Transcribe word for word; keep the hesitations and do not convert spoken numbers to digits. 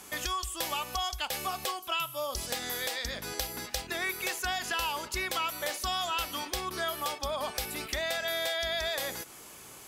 Beijo sua boca, volto pra você. Nem que seja a última pessoa do mundo, eu não vou te querer.